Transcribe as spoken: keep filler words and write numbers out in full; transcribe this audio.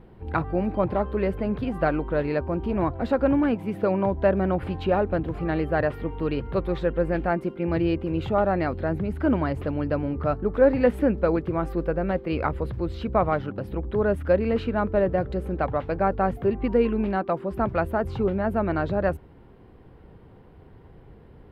Acum, contractul este închis, dar lucrările continuă, așa că nu mai există un nou termen oficial pentru finalizarea structurii. Totuși, reprezentanții Primăriei Timișoara ne-au transmis că nu mai este mult de muncă. Lucrările sunt pe ultima sută de metri, a fost pus și pavajul pe structură, scările și rampele de acces sunt aproape gata, stâlpii de iluminat au fost amplasați și urmează amenajarea